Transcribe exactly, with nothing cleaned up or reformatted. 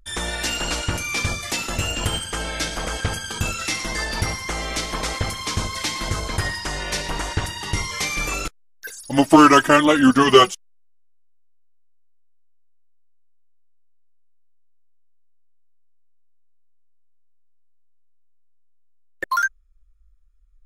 I'm afraid I can't let you do that.